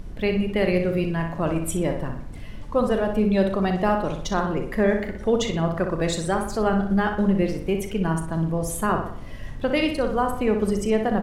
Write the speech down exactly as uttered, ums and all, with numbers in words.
Предните редови на коалицијата. Конзервативниот коментатор Чарли Кирк почина откако беше застрелан на универзитетски настан во САД. Пратеници од власти и опозицијата